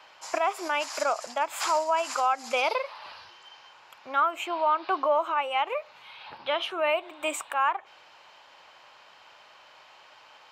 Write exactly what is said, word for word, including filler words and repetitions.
press nitro. That's how I got there. Now if you want to go higher, just wait this car.